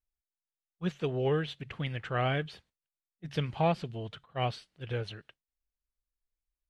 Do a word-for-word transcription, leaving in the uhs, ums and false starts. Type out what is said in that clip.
With the wars between the tribes, it's impossible to cross the desert.